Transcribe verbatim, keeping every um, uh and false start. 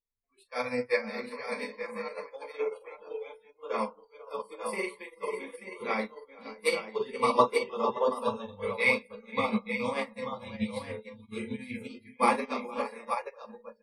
buscar na internet, uma letra cultural. Então, se você respeitar os direitos culturais, tem poder de uma cultural pode fazer com alguém, mano, não é tempo, não é tempo. dois mil e vinte, quase acabou, quase acabou, quase